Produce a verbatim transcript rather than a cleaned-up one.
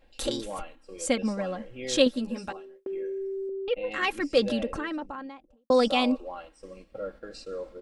Keith, so said Marilla, here, shaking him by. Right, I forbid you to climb up on that table again. So when we put our cursor over